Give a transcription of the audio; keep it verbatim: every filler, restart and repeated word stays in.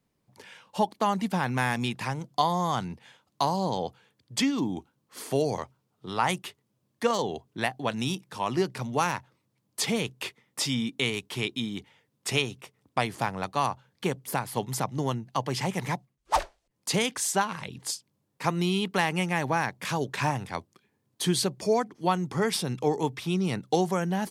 หกตอนที่ผ่านมามีทั้ง on all do for like go และวันนี้ขอเลือกคำว่า take t a k e take ไปฟังแล้วก็เก็บสะสมสำนวนเอาไปใช้กันครับ take sides คำนี้แปลง่ายๆว่าเข้าข้างครับTo support one person or opinion over another